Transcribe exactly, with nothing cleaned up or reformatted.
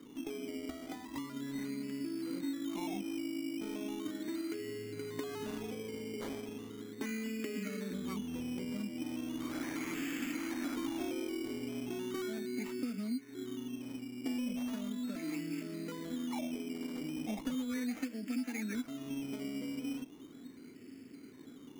Open करेंगे।